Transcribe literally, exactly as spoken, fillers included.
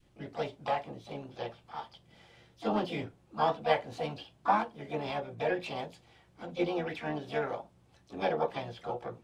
be placed back in the same exact spot. So once you mount it back in the same spot, you're going to have a better chance of getting a return of zero, no matter what kind of scope or